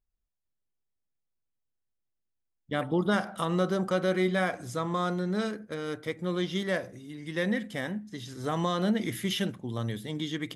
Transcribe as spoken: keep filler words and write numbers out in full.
Ya burada anladığım kadarıyla zamanını e, teknolojiyle ilgilenirken işte zamanını efficient kullanıyorsun. İngilizce bir